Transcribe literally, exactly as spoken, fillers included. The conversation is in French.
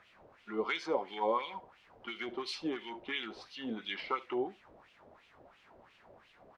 Le réservoir devait aussi évoquer le style des châteaux